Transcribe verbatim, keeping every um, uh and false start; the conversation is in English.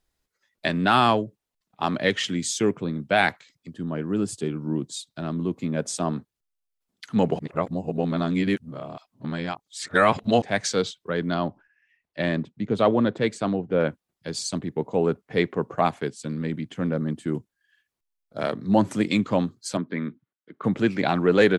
And now I'm actually circling back into my real estate roots, and I'm looking at some Texas right now. And because I want to take some of the, as some people call it, paper profits, and maybe turn them into uh, monthly income, something completely unrelated